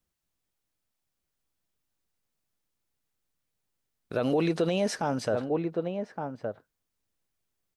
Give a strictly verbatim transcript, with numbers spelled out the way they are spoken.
रंगोली तो नहीं है इसका आंसर? रंगोली तो नहीं है इसका आंसर?